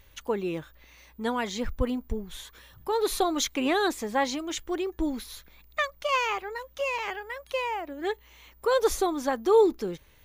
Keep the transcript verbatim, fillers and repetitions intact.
escolher, não agir por impulso. Quando somos crianças, agimos por impulso. Não quero, não quero, não quero, né? Quando somos adultos,